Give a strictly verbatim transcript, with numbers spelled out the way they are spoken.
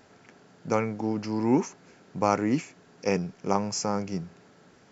Dangojiru Barfi and Lasagne